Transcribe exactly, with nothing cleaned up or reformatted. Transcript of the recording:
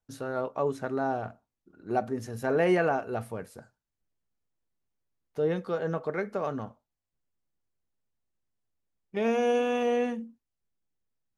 Empezó a, a usar la, la princesa Leia la, la fuerza. ¿Estoy en, co- en lo correcto o no? ¿Qué?